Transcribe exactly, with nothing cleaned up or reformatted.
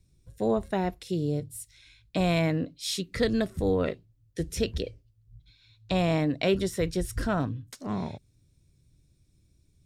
four or five kids, and she couldn't afford the ticket. And agent said, just come. Oh.